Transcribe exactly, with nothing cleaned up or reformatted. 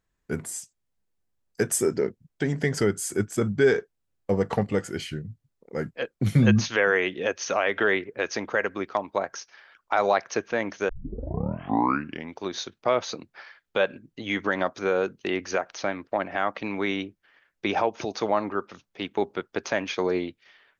It's it's a, don't you think so? It's it's a bit of a complex issue. Like It, it's very, it's, I agree, it's incredibly complex. I like to think that inclusive person, but you bring up the the exact same point. How can we be helpful to one group of people, but potentially